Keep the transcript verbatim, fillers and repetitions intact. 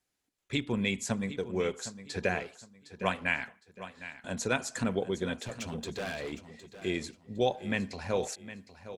people need something that works today, right now. And so that's kind of what we're going to touch on today, is what mental health